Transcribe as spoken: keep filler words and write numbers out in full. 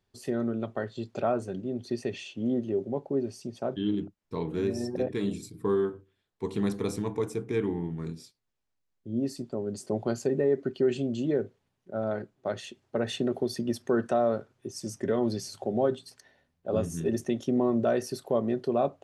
oceano ali na parte de trás ali, não sei se é Chile, alguma coisa assim, sabe? Chile, talvez, É, depende. Se for um pouquinho mais para cima, pode ser Peru, mas. isso, então, eles estão com essa ideia, porque hoje em dia, para a China conseguir exportar esses grãos, esses commodities, elas, Uhum. eles têm que mandar esse escoamento lá